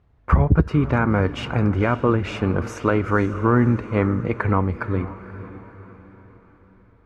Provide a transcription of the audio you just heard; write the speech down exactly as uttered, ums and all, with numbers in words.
Property damage and the abolition of slavery ruined him economically.